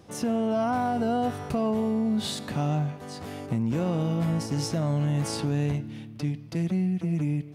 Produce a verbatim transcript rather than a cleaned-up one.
It's a lot of postcards, and yours is on its way. Do do do do do.